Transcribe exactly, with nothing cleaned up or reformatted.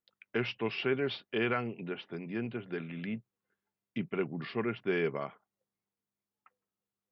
Estos seres eran descendientes de Lilith y precursores de Eva.